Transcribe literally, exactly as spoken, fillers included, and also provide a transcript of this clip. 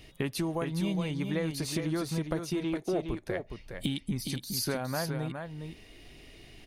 Эти увольнения, Эти увольнения являются серьезной потерей опыта, опыта и институциональной